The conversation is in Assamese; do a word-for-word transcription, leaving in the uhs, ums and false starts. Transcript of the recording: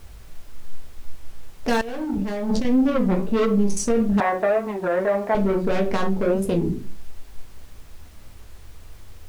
কাৰণ ধ্যানচান্দে হকীয়ে বিশ্বত ভাৰতৰ বিজয়ডংকা বজোৱাৰ কাম কৰিছিল।